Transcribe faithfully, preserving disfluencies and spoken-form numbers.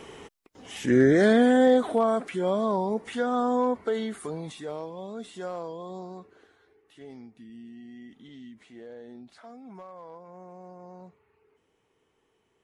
雪花飘飘，北风萧萧，天地一片苍茫。